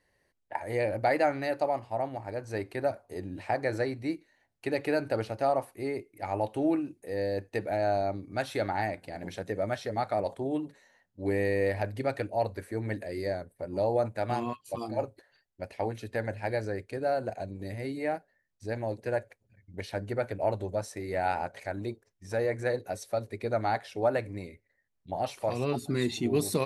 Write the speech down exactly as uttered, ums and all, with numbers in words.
هي بعيد عن ان هي طبعا حرام وحاجات زي كده، الحاجه زي دي كده كده انت مش هتعرف ايه على طول اه تبقى ماشيه معاك، يعني مش هتبقى ماشيه معاك على طول وهتجيبك الارض في يوم من الايام. فاللي هو انت مهما اه فاهم. فكرت ما تحاولش تعمل حاجه زي كده، لان هي زي ما قلت لك مش هتجيبك الارض وبس، هي هتخليك زيك زي الاسفلت كده معاكش ولا جنيه، ما اشفر خلاص ماشي، بص، و...